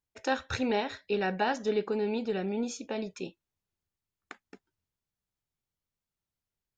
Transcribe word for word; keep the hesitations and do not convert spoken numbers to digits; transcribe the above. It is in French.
Le secteur primaire est la base de l'économie de la municipalité.